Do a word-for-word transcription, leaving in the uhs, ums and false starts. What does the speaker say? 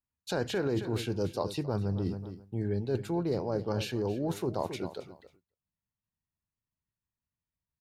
在这类故事的早期版本里，女人的猪脸外观是由巫术导致的。